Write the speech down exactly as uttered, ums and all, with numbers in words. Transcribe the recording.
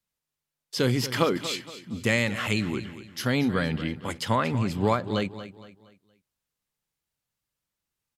So his coach, Dan Hayward, trained Ramsey by tying his right leg